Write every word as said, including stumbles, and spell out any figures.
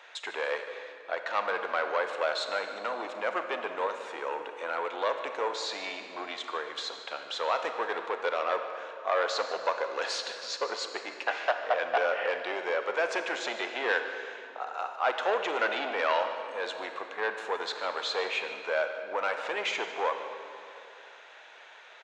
Yesterday, I commented to my wife last night, you know, we've never been to Northfield, and I would love to go see Moody's grave sometime. So I think we're going to put that on our, our simple bucket list, so to speak, and, uh, and do that. But that's interesting to hear. Uh, I told you in an email as we prepared for this conversation that when I finish your book,